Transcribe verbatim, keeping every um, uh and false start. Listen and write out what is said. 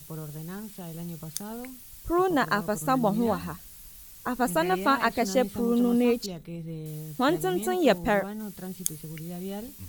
Pruna afasa bohuaha. Afasana fa akashe prununage. Wanton ye per.